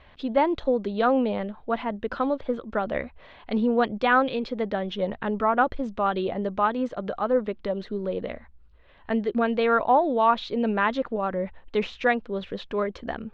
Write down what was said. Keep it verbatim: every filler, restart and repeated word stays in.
He then told the young man what had become of his brother, and he went down into the dungeon and brought up his body and the bodies of the other victims who lay there. And when they were all washed in the magic water, their strength was restored to them.